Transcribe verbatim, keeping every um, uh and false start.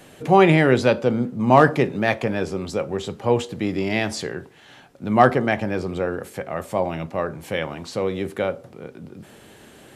The point here is that the market mechanisms that were supposed to be the answer, the market mechanisms are, are falling apart and failing. So you've got